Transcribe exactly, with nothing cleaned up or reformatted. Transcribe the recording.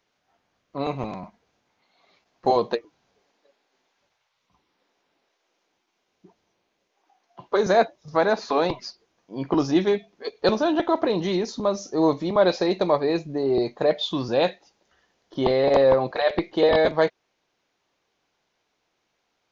Uhum. Pô, tem... Pois é, variações. Inclusive, eu não sei onde é que eu aprendi isso, mas eu ouvi uma receita uma vez de crepe Suzette, que é um crepe que é, vai